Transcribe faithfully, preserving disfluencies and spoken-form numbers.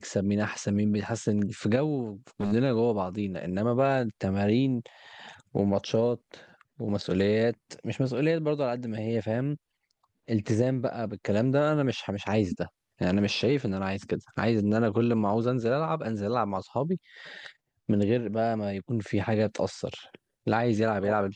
بيكسب، مين أحسن، مين بيحسّن، في جو كلّنا جوّه بعضينا، إنّما بقى التمارين وماتشات ومسؤوليات، مش مسؤوليات برضه على قد ما هي فاهم، التزام بقى بالكلام ده، أنا مش ح مش عايز ده، يعني أنا مش شايف إن أنا عايز كده، عايز إن أنا كل أمّا عاوز أنزل ألعب، أنزل ألعب مع أصحابي من غير بقى ما يكون في حاجة تأثّر، اللي عايز يلعب هو يلعب